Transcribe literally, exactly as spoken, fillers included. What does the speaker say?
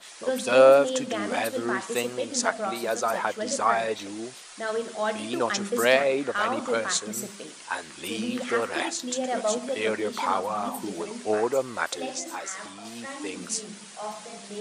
Observe to do everything exactly as I have desired you. Be not afraid of any person, and leave the rest to a superior power who will order matters as he thinks